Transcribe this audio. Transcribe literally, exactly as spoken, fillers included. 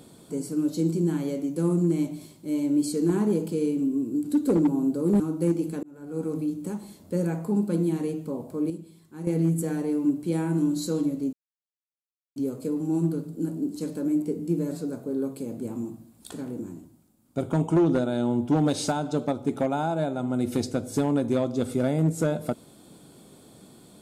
Sono centinaia di donne eh, missionarie che in tutto il mondo no, dedicano la loro vita per accompagnare i popoli a realizzare un piano, un sogno di Dio, che è un mondo certamente diverso da quello che abbiamo tra le mani. Per concludere, un tuo messaggio particolare alla manifestazione di oggi a Firenze?